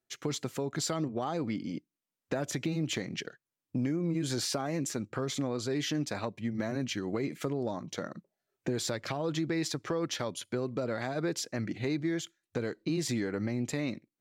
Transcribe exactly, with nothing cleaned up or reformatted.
puts the focus on why we eat. That's a game changer. Noom uses science and personalization to help you manage your weight for the long term. Their psychology-based approach helps build better habits and behaviors that are easier to maintain.